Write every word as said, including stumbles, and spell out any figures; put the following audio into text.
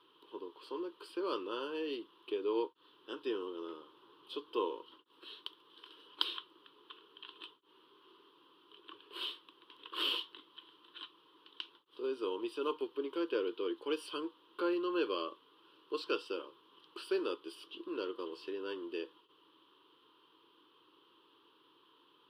ほどそんな癖はないけど、なんていうのかな、ちょっととりあえずお店のポップに書いてある通り、これさんかい飲めばもしかしたら癖になって好きになるかもしれないんで、